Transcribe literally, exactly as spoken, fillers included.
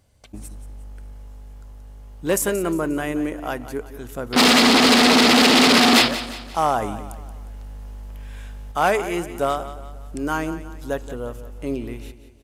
lesson number nine में आज जो alphabet I I is the ninth letter of English